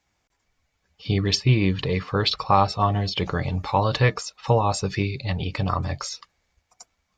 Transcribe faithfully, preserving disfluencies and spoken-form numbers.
He received a first class honours degree in politics, philosophy and economics.